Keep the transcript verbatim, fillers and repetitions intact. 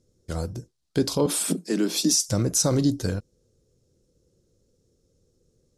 Petrov est le fils d'un médecin militaire.